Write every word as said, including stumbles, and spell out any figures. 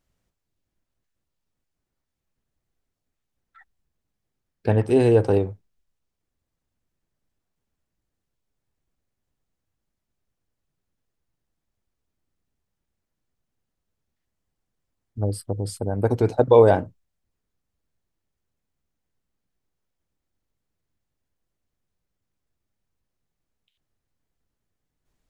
كانت ايه هي طيب؟ عليه الصلاة والسلام، ده كنت بتحبه قوي يعني.